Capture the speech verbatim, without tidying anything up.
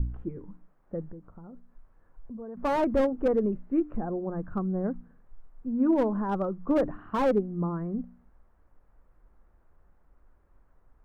Q, said Big Klaus. But if I don't get any street cattle when I come there, you will have a good hiding, mind.